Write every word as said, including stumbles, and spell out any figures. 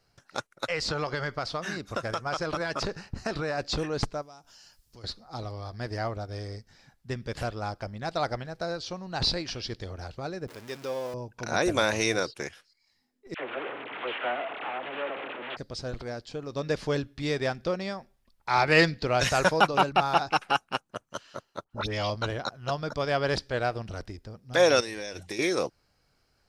Eso es lo que me pasó a mí, porque además el riachuelo, el riachuelo estaba pues a la media hora de, de empezar la caminata. La caminata son unas seis o siete horas, ¿vale? Dependiendo cómo Ah, te la tomes. imagínate. Pues a, a media hora por Que pasa el riachuelo. ¿Dónde fue el pie de Antonio? Adentro, hasta el fondo del mar. Digo, hombre, no me podía haber esperado un ratito. No me Pero podía. divertido.